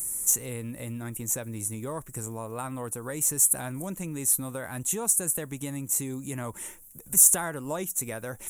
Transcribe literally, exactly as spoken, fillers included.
in in nineteen seventies New York, because a lot of landlords are racist, and one thing leads to another, and just as they're beginning to, you know, start a life together,